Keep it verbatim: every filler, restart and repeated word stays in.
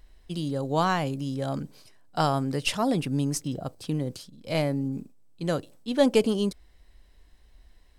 the uh, why the um, um, the challenge means the opportunity, and you know even getting into